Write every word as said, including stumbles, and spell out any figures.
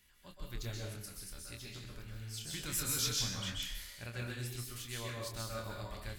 Odpowiedzialny za cytacyjdzie, dobry panie ministrze. Witam serdecznie, kłaniam się. Rada Ministrów przyjęła ustawę o aplikacji